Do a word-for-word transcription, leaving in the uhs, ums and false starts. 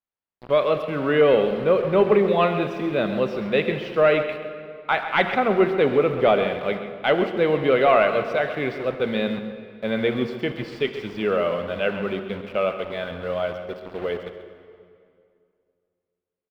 But let's be real. No, nobody wanted to see them. Listen, they can strike. I, I kind of wish they would have got in. Like, I wish they would be like, all right, let's actually just let them in, and then they lose fifty-six to zero, and then everybody can shut up again and realize this was a waste of